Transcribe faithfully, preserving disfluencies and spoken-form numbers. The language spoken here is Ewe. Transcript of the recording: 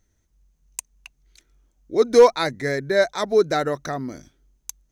Wodo age ɖe abodaɖɔka me.